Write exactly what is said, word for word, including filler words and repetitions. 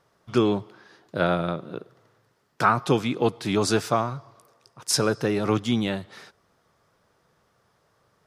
uh, tátovi od Josefa a celé té rodině.